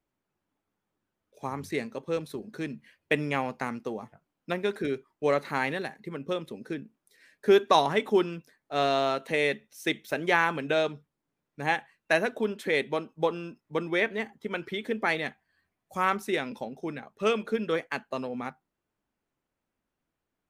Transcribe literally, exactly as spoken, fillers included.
ความเสี่ยงก็เพิ่มสูงขึ้นเป็นเงาตามตัวนั่นก็คือ volatile นั่นแหละที่มันเพิ่มสูงขึ้นคือต่อให้คุณเอ่อเทรดสิบสัญญาเหมือนเดิมนะฮะแต่ถ้าคุณเทรดบนบนบนเวฟเนี้ยที่มันพีคขึ้นไปเนี่ยความเสี่ยงของคุณอ่ะเพิ่มขึ้นโดยอัตโนมัติ